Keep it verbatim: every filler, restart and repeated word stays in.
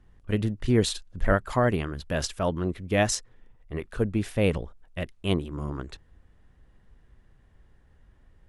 but it had pierced the pericardium as best Feldman could guess, and it could be fatal at any moment.